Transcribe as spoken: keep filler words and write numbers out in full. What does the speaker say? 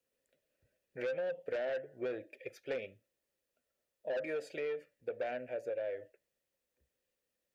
Drummer Brad Wilk explained, Audioslave, the band has arrived.